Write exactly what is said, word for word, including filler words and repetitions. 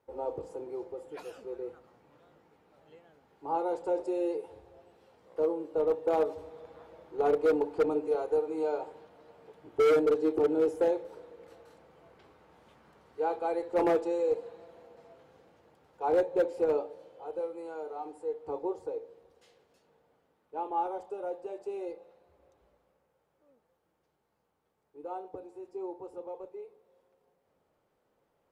प्रसंगी उपस्थित असलेले महाराष्ट्राचे तरुण तडफदार लाडके मुख्यमंत्री आदरणीय देवेंद्रजी फडणवीस साहेब, या कार्यक्रमाचे कार्याध्यक्ष आदरणीय रामसेठ ठाकूर साहेब, या महाराष्ट्र राज्याचे विधान परिषदेचे उपसभापती